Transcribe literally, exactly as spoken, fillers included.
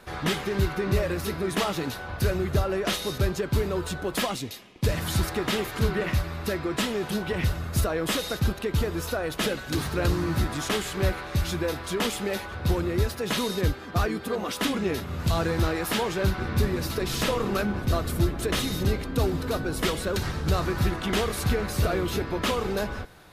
Nigdy, nigdy nie rezygnuj z marzeń. Trenuj dalej, aż pot będzie płynął ci po twarzy. Te wszystkie dni w klubie, te godziny długie stają się tak krótkie, kiedy stajesz przed lustrem. Widzisz uśmiech, szyderczy uśmiech, bo nie jesteś durniem, a jutro masz turniej. Arena jest morzem, ty jesteś sztormem, a twój przeciwnik to łódka bez wioseł. Nawet wilki morskie stają się pokorne.